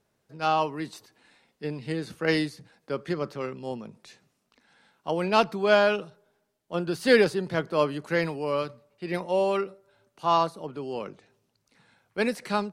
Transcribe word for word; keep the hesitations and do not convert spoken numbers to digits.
now reached, in his phrase, the pivotal moment. I will not dwell on the serious impact of Ukraine war hitting all parts of the world. When it comes